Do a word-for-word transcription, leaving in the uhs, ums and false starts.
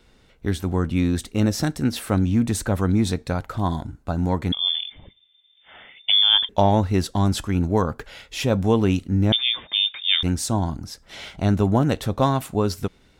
Here's the word used in a sentence from you discover music dot com by Morgan. All his on-screen work, Sheb Wooley never sang songs, and the one that took off was the